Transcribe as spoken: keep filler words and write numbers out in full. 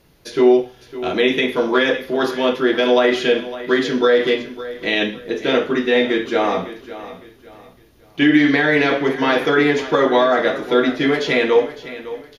tool. Um, anything from R I T, forcible entry, ventilation, breach and braking, and it's done a pretty dang good job. Due to marrying up with my thirty inch Pro Bar, I got the thirty-two inch handle.